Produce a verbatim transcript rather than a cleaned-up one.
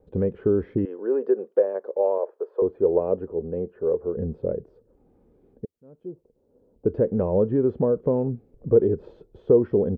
to make sure she really didn't back off the sociological nature of her insights. It's not just the technology of the smartphone, but its social